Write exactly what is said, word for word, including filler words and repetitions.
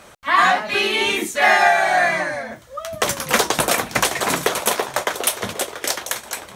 Happy Easter!